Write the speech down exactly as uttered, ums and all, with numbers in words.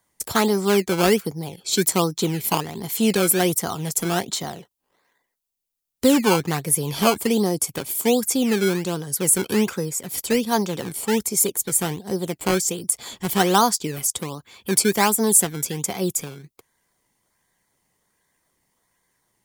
kind of rode the wave with me, she told Jimmy Fallon a few days later on The Tonight Show. Billboard magazine helpfully noted that forty million dollars was an increase of three hundred forty-six percent over the proceeds of her last U S tour in two thousand seventeen to eighteen.